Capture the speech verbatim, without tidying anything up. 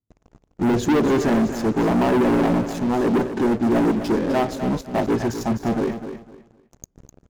Le sue presenze con la maglia della nazionale di atletica leggera sono state sessantatré.